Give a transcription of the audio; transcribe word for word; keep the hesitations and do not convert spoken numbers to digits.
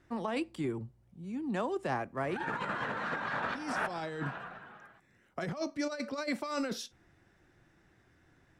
don't like you. You know that, right? He's fired. I hope you like life on a...